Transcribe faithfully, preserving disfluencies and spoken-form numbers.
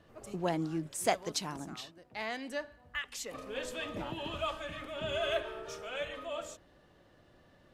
when you set the challenge. And action!